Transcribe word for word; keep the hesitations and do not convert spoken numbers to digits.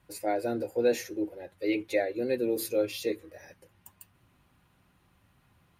از فرزند خودش شروع کند و یک جریان درست را شکل دهد.